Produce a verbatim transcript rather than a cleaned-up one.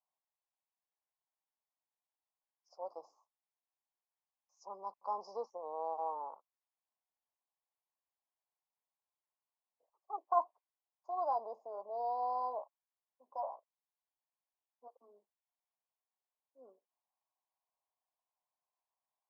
そうです。そんな感じですね。そうなんですよね。だからうんうん。うん。